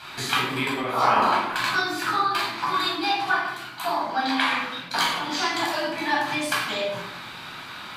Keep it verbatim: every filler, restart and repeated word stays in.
Can't, can't it get quite hot when, when you're trying to open up this bit?